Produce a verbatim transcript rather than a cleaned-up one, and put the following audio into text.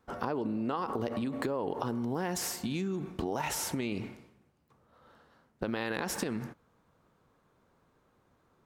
I will not let you go unless you bless me." The man asked him,